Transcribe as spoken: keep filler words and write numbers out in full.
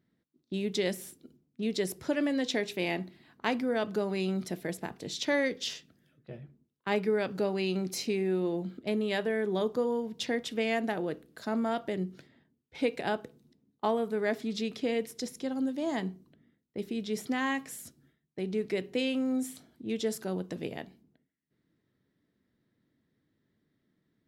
You just you just put them in the church van. I grew up going to First Baptist Church. Okay. I grew up going to any other local church van that would come up and pick up all of the refugee kids. Just get on the van. They feed you snacks. They do good things. You just go with the van.